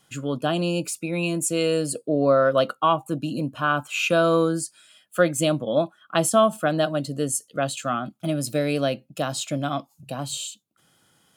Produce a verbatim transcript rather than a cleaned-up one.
visual dining experiences or like off the beaten path shows. For example, I saw a friend that went to this restaurant and it was very like gastronom gas